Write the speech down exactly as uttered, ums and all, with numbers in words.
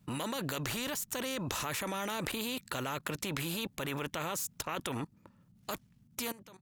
मम गभीरस्तरे भाषमाणाभिः कलाकृतिभिः परिवृतः स्थातुम् अत्यन्तम्